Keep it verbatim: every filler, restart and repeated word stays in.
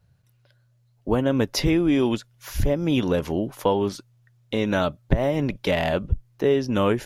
When a material's Fermi level falls in a band gap, there is no